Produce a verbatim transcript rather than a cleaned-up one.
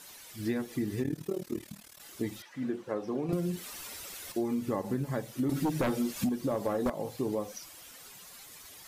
sehr viel Hilfe durch, durch viele Personen und ja, bin halt glücklich, dass es mittlerweile auch sowas